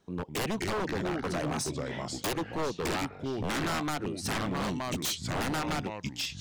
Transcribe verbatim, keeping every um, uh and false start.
の L コードがございます。L コードはななまるさんのいち、ななまるいち、